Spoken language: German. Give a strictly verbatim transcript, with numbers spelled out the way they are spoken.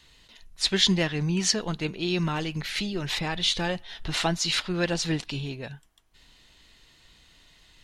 Zwischen der Remise und dem ehemaligen Vieh- und Pferdestall befand sich früher das Wildgehege.